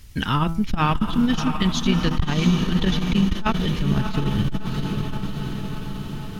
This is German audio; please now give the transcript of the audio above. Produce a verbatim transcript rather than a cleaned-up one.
Um Arten Farben zu mischen, entstehen Dateien mit unterschiedlichen Farbinformationen.